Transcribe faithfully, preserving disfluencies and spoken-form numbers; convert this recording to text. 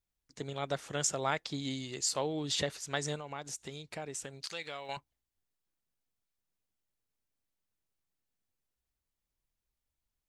também lá da França, lá que só os chefes mais renomados têm, cara, isso é muito legal, ó.